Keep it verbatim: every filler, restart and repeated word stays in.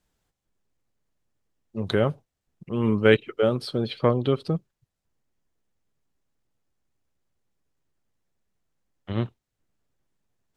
Okay. Hm, welche wären's, wenn ich fragen dürfte? Mhm.